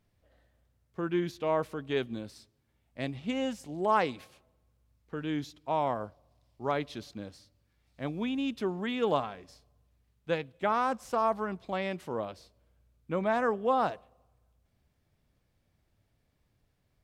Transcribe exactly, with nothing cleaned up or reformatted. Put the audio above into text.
produced our forgiveness, and His life produced our righteousness. And we need to realize that God's sovereign plan for us, no matter what,